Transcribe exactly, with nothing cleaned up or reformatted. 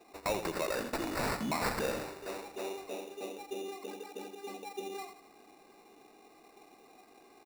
Alto-falante Master.